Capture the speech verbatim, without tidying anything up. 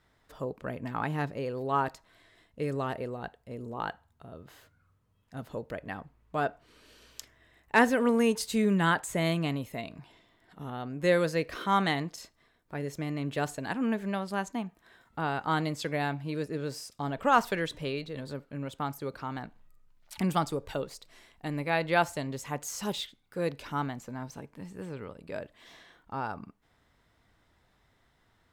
hope right now. I have a lot, a lot, a lot, a lot of, of hope right now. But as it relates to not saying anything, um, there was a comment by this man named Justin. I don't even know his last name. Uh, on Instagram, he was it was on a CrossFitters page, and it was a, in response to a comment, in response to a post. And the guy Justin just had such good comments, and I was like, this, this is really good. Um,